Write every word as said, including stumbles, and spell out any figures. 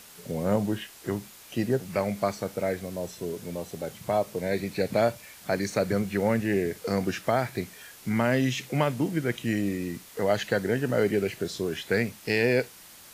com ambos. Eu queria dar um passo atrás no nosso, no nosso bate-papo, né? A gente já está ali sabendo de onde ambos partem, mas uma dúvida que eu acho que a grande maioria das pessoas tem é